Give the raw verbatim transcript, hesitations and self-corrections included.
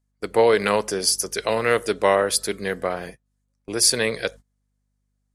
The boy noticed that the owner of the bar stood nearby, listening attentively.